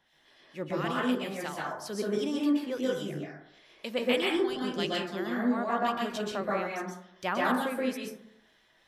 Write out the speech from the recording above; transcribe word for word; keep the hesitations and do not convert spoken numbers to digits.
your body, your body and yourself, yourself so that so eating can feel easier. easier. If at, if at any point you'd like, like to learn more about my coaching programs, download my freebies,